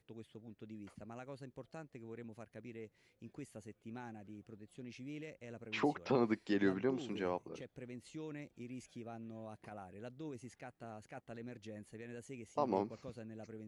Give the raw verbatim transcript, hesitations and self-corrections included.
questo punto di vista, ma la cosa importante che vorremmo far capire in questa settimana di protezione civile è la prevenzione. C'è prevenzione, i rischi vanno a calare, laddove si scatta, scatta l'emergenza, viene da sé che si fa qualcosa nella prevenzione.